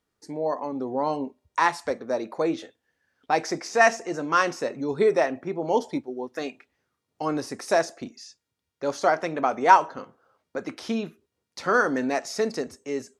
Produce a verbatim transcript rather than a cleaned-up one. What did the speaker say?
It's more on the wrong aspect of that equation. Like success is a mindset. You'll hear that, and people, most people will think on the success piece. They'll start thinking about the outcome. But the key term in that sentence is